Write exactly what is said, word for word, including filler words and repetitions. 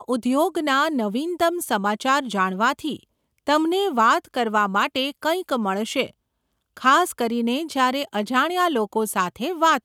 ઉદ્યોગના નવીનતમ સમાચાર જાણવાથી તમને વાત કરવા માટે કંઈક મળશે, ખાસ કરીને જ્યારે અજાણ્યા લોકો સાથે વાત